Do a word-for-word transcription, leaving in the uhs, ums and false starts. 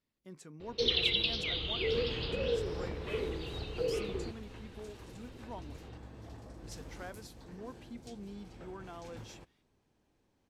into more people's hands. I want people to do this the right way. I've seen too many people do it the wrong way. I said, Travis, more people need your knowledge.